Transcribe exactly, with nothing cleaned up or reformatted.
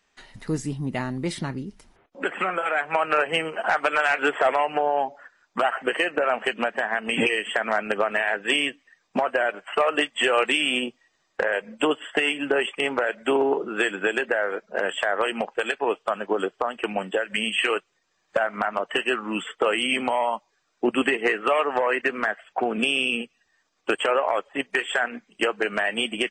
توضیح میدن. بشنوید. بسم الله الرحمن الرحیم. اولا عرض سلام و وقت بخیر دارم خدمت همه شنوندگان عزیز. ما در سال جاری دو سیل داشتیم و دو زلزله در شهرهای مختلف استان گلستان که منجر به این شد در مناطق روستایی ما حدود هزار واحد مسکونی دچار آسیب بشن یا به معنی دیگه